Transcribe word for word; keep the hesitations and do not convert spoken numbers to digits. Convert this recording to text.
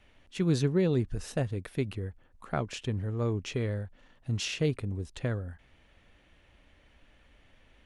She was a really pathetic figure, crouched in her low chair and shaken with terror.